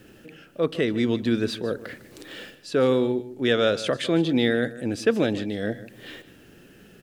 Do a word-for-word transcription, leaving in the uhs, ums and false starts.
Okay, we will do this work. So we have a structural engineer and a civil engineer.